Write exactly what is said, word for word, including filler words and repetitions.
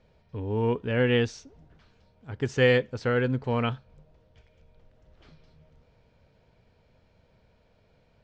Oh, there it is. I could say it. I saw it in the corner.